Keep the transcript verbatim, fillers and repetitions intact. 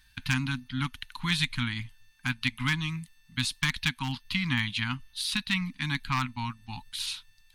attendant looked quizzically at the grinning, bespectacled teenager sitting in a cardboard box.